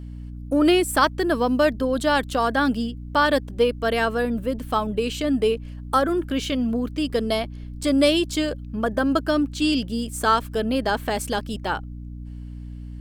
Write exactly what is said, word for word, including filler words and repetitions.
उ'नें सत्त नवंबर दो ज्हार चौदां गी भारत दे पर्यावरणविद् फाउंडेशन दे अरुण कृष्णमूर्ति कन्नै चेन्नई च मदंबक्कम झील गी साफ करने दा फैसला कीता।